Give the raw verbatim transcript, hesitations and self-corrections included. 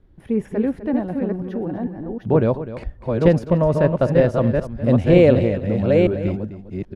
friska luften eller för motionen? Både och. Känns på något sätt att det är som en helhet.